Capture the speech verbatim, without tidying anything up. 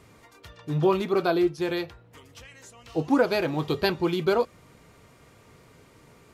un buon libro da leggere, oppure avere molto tempo libero